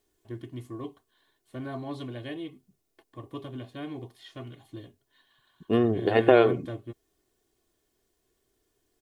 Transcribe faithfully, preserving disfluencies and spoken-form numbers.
ربطني في الروك. فانا معظم الاغاني بربطها بالافلام وبكتشفها من الافلام. امم يعني انت آه، وانت